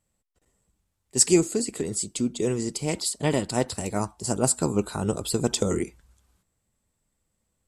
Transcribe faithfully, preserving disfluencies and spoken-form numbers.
Das Geophysical Institute der Universität ist einer der drei Träger des Alaska Volcano Observatory.